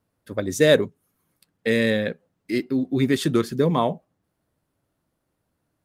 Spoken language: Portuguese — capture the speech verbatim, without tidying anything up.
vale zero, é, o, o investidor se deu mal,